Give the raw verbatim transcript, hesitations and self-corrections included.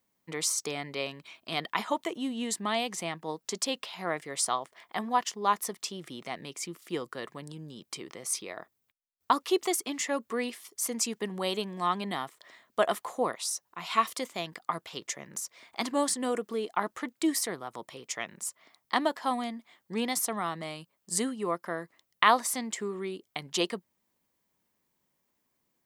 understanding, and I hope that you use my example to take care of yourself and watch lots of T V that makes you feel good when you need to this year. I'll keep this intro brief since you've been waiting long enough, but of course, I have to thank our patrons, and most notably our producer-level patrons, Emma Cohen, Rena Sarame, Zoo Yorker, Allison Turi, and Jacob